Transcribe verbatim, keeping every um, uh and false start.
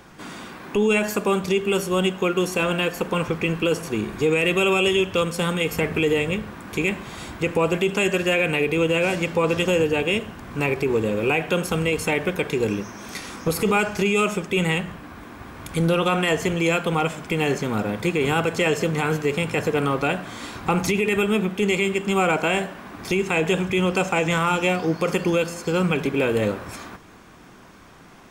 To x upon three plus one equal to seven x upon fifteen plus three. ये variable वाले जो terms हैं हम एक साइड पे ले जाएंगे, ठीक है। ये पॉजिटिव था इधर जाएगा नेगेटिव हो जाएगा, ये पॉजिटिव था इधर जाके नेगेटिव हो जाएगा। लाइक टर्म्स हमने एक साइड पे इकट्ठी कर ली। उसके बाद थ्री और फिफ्टीन है, इन दोनों का हमने एलसीएम लिया तो हमारा फिफ्टीन एलसीएम आ रहा है, ठीक है। यहाँ बच्चे एलसीएम ध्यान से देखें कैसे करना होता है। हम थ्री के टेबल में फिफ्टीन देखेंगे कितनी बार आता है, थ्री फाइव जो फिफ्टीन होता है, फाइव यहाँ आ गया, ऊपर से टू एक्स के साथ मल्टीप्लाई हो जाएगा।